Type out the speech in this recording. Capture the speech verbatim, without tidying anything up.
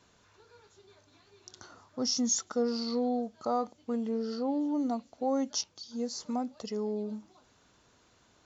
очень скажу как бы лежу на коечке я смотрю